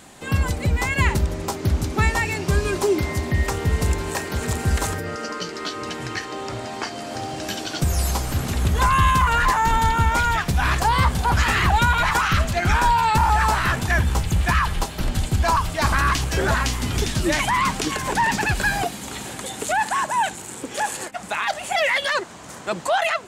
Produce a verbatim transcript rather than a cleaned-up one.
Gor ya.